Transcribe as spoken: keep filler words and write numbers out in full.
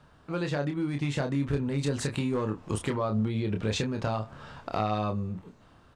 पहले शादी भी हुई थी, शादी फिर नहीं चल सकी और उसके बाद भी ये डिप्रेशन में था।